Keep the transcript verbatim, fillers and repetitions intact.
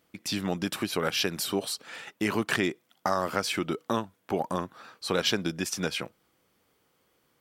effectivement détruit sur la chaîne source et recréé à un ratio de un pour un sur la chaîne de destination.